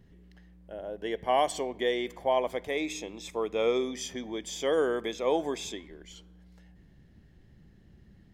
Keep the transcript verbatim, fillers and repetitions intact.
Uh, the apostle gave qualifications for those who would serve as overseers.